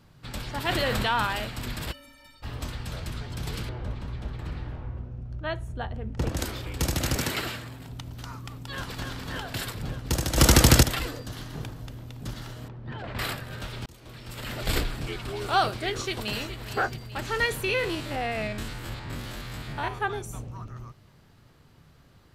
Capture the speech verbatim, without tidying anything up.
So I had to die. Let's let him take the shade. Oh, don't shoot me. Why can't I see anything? I can't see.